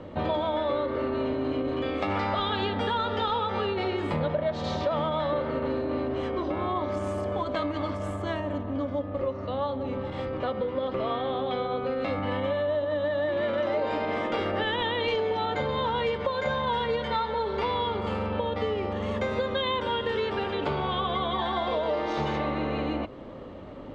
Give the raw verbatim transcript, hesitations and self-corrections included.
Та благали, ей, подай, подай нам, Господи, з неба дрібні дощі.